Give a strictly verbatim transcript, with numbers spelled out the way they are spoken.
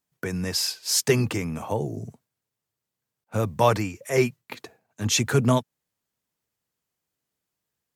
in this stinking hole. Her body ached, and she could not